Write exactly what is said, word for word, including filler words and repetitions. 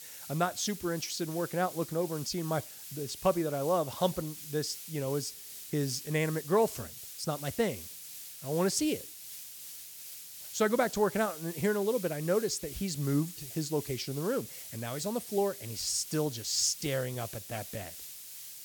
I'm not super interested in working out, looking over and seeing my this puppy that I love humping this, you know, his, his inanimate girlfriend. It's not my thing. I don't want to see it. So I go back to working out, and here in a little bit, I notice that he's moved his location in the room. And now he's on the floor, and he's still just staring up at that bed.